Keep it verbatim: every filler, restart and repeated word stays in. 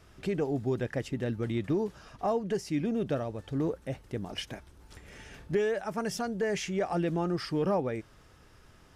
کې د اوبو د کچې د لوړېدو او د سیلونو دراوتلو احتمال شته. د افغانستان د شیعه عالمانو شورا وايي